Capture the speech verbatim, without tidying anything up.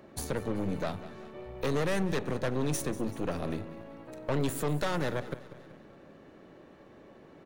nostra comunità e le rende protagoniste culturali. Ogni fontana è rappresentata